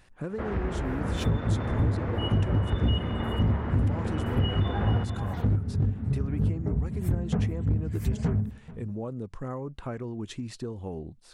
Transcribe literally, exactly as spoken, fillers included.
Having in his youth shown surprising aptitude for the game, he fought his way up among his comrades until he became the recognized champion of the district and won the proud title which he still holds.